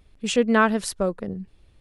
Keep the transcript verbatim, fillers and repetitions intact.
You should not have spoken.